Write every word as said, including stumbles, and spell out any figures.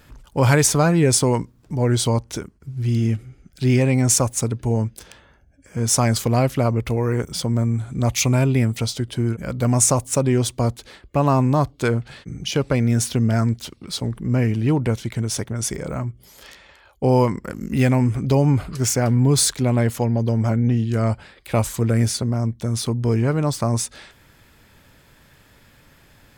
Och här i Sverige så var det ju så att vi, regeringen satsade på Science for Life Laboratory som en nationell infrastruktur där man satsade just på att bland annat köpa in instrument som möjliggjorde att vi kunde sekvensera. Och genom de ska säga, musklerna i form av de här nya kraftfulla instrumenten så börjar vi någonstans